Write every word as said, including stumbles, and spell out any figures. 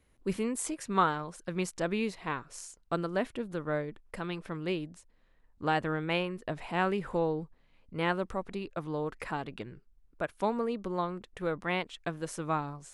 Within six miles of Miss W's house, on the left of the road coming from Leeds, lie the remains of Howley Hall, now the property of Lord Cardigan, but formerly belonged to a branch of the Savars.